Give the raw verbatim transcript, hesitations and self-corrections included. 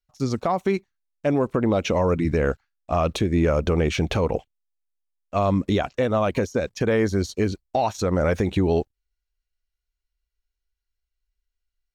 boxes of coffee, and we're pretty much already there uh, to the uh, donation total. Um, yeah, and like I said, today's is is awesome, and I think you will